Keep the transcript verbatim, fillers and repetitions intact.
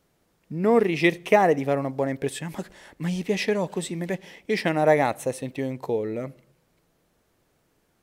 Non ricercare di fare una buona impressione. Ma, ma gli piacerò così? Mi pi- Io c'ho una ragazza, sentivo in call,